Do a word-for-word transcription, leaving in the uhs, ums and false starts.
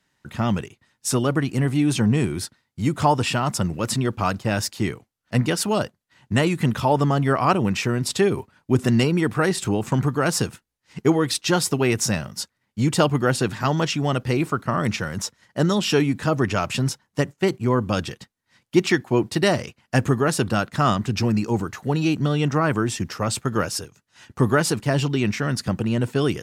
comedy, celebrity interviews, or news, you call the shots on what's in your podcast queue. And guess what? Now you can call them on your auto insurance too, with the Name Your Price tool from Progressive. It works just the way it sounds. You tell Progressive how much you want to pay for car insurance, and they'll show you coverage options that fit your budget. Get your quote today at Progressive dot com to join the over twenty-eight million drivers who trust Progressive. Progressive Casualty Insurance Company and Affiliates.